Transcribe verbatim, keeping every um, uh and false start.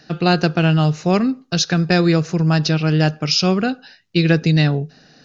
La plata per anar al forn, escampeu-hi el formatge ratllat per sobre i gratineu-ho.